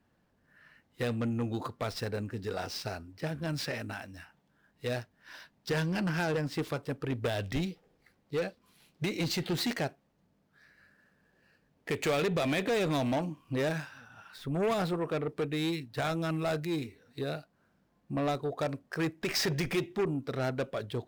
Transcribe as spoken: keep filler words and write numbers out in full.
yang menunggu kepastian dan kejelasan. Jangan seenaknya, ya. Jangan hal yang sifatnya pribadi, ya, diinstitusikan. Kecuali Mbak Mega yang ngomong, ya, semua seluruh kader P D I jangan lagi, ya, melakukan kritik sedikit pun terhadap Pak Jokowi.